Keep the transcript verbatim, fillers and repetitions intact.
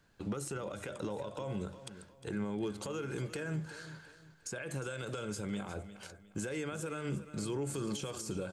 بس لو أك... لو أقمنا الموجود قدر الإمكان، ساعتها ده نقدر نسميه عدل. زي مثلا ظروف الشخص ده،